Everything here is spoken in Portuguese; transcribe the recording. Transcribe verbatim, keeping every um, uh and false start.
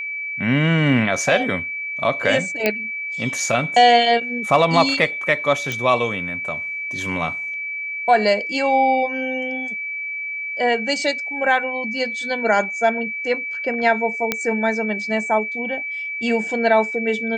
Hum, a sério? Ok, É sério. interessante. Ahm, Fala-me lá porque é, e que- porque é que gostas do Halloween, então. Diz-me lá. olha, eu hum, ah, deixei de comemorar o Dia dos Namorados há muito tempo, porque a minha avó faleceu mais ou menos nessa altura e o funeral foi mesmo